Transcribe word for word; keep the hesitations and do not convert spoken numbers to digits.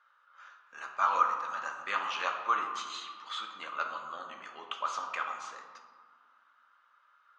La parole est à Madame Bérengère Poletti pour soutenir l'amendement numéro trois cent quarante-sept.